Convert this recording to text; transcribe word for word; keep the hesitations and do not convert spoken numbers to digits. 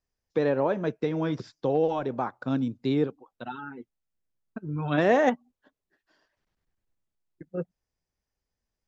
super-herói, mas tem uma história bacana inteira por trás, não é?